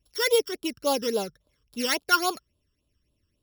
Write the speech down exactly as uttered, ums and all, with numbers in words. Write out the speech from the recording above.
चलिए चकित कऽ देलक, किएक तऽ हम